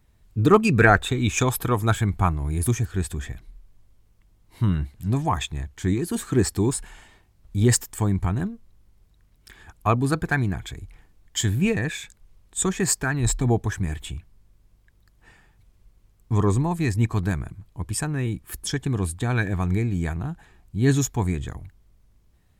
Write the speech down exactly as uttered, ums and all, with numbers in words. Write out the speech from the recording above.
Drogi bracie i siostro w naszym Panu, Jezusie Chrystusie. Hmm, no właśnie, czy Jezus Chrystus jest Twoim Panem? Albo zapytam inaczej, czy wiesz, co się stanie z Tobą po śmierci? W rozmowie z Nikodemem, opisanej w trzecim rozdziale Ewangelii Jana, Jezus powiedział: